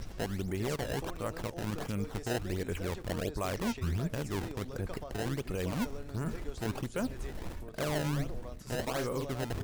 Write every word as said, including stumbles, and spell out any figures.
om de beheeropdracht gaat om een vervolgbeheerders wil gaan opleiden. Mm-hmm. He, door het bron te trainen. Mm-hmm. Principe. Um, waarbij we ook bijvoorbeeld